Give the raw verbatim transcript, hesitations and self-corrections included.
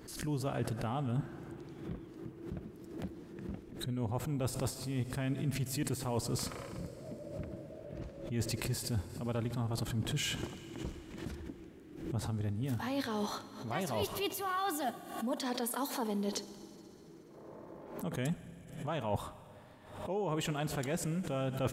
Lose alte Dame. Wir können nur hoffen, dass das hier kein infiziertes Haus ist. Hier ist die Kiste, aber da liegt noch was auf dem Tisch. Was haben wir denn hier? Weihrauch. Weihrauch. Das riecht wie zu Hause. Mutter hat das auch verwendet. Okay, Weihrauch. Oh, habe ich schon eins vergessen. Da, da